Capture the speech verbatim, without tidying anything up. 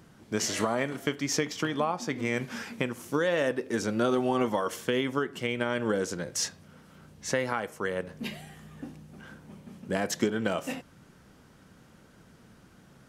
This is Ryan at fifty-sixth Street Lofts again, and Fred is another one of our favorite canine residents. Say hi, Fred. That's good enough.